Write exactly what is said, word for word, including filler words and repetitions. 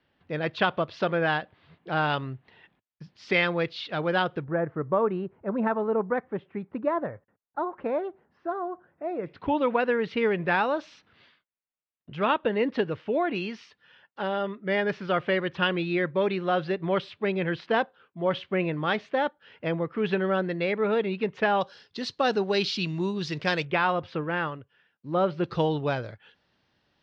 and I chop up some of that um, sandwich uh, without the bread for Bodhi, and we have a little breakfast treat together. Okay, so, hey, it's cooler weather is here in Dallas, dropping into the forties. Um, man, this is our favorite time of year. Bodhi loves it. More spring in her step, more spring in my step. And we're cruising around the neighborhood. And you can tell just by the way she moves and kind of gallops around, loves the cold weather.